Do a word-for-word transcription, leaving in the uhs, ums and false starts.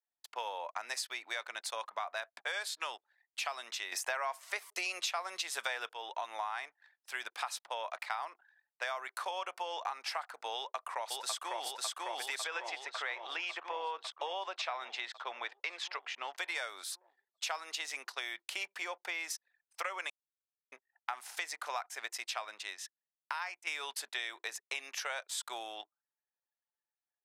Sport, and this week we are going to talk about their personal challenges. There are fifteen challenges available online through the Passport account. They are recordable and trackable across the schools. The school with the ability to create leaderboards. All the challenges come with instructional videos. Challenges include keepy uppies, throwing in, and physical activity challenges. Ideal to do as intra-school